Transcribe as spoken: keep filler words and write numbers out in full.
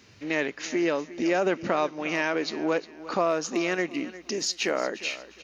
magnetic field. The other problem we have is what caused the energy discharge.